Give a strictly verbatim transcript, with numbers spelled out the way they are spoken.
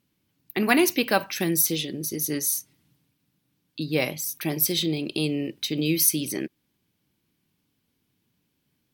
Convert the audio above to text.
And when I speak of transitions, this is, yes, transitioning into new season.